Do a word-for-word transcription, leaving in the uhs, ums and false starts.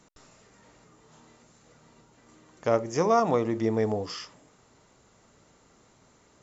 как дела мой любимый муж